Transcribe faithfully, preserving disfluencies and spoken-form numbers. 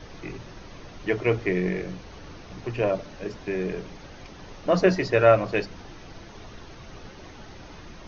Y yo creo que, escucha, este, no sé si será, no sé,